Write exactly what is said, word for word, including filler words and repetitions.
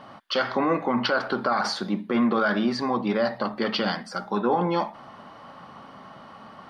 C'è comunque un certo tasso di pendolarismo diretto a Piacenza, Codogno